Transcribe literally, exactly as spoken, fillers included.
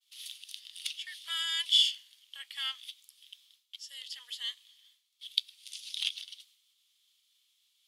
shirt punch dot com. Save ten percent.